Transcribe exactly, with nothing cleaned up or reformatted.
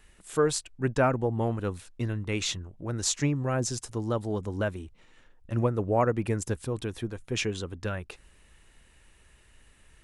First redoubtable moment of inundation, when the stream rises to the level of the levee, and when the water begins to filter through the fissures of a dike.